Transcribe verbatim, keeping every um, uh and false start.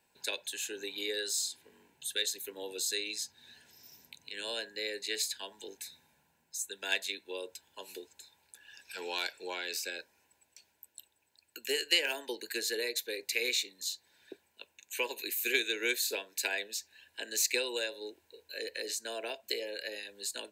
talked to through the years, from, especially from overseas, you know, and they're just humbled. It's the magic word, humbled. And why why is that? They're, they're humbled because their expectations are probably through the roof sometimes, and the skill level is not up there. Um, it's not